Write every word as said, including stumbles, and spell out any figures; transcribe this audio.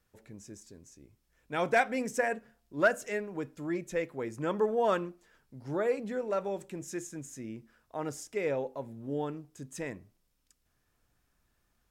of consistency. Now, with that being said, let's end with three takeaways. Number one, grade your level of consistency on a scale of one to ten.